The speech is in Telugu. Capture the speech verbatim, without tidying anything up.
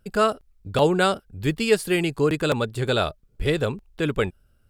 ఇక, గౌణ, ద్వితీయ శ్రేణి కోరికల మధ్యగల భేదం తెలుపండి.